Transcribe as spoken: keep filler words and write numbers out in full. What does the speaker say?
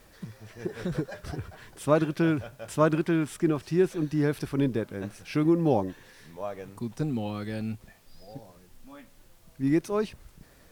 zwei, Drittel, zwei Drittel Skin of Tears und die Hälfte von den Dead Ends. Schönen guten Morgen. Morgen. Guten Morgen. Moin. Wie geht's euch?